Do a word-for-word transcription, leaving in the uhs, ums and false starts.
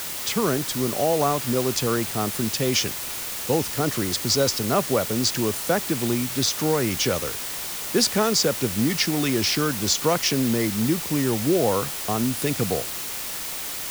deterrent to an all-out military confrontation. Both countries possessed enough weapons to effectively destroy each other. This concept of mutually assured destruction made nuclear war unthinkable.